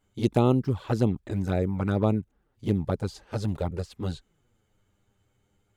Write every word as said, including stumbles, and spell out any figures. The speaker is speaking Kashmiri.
یہِ تان چھُ ہضم اینزایِم بناوان یِم بَتس ہضم کرنس منٛز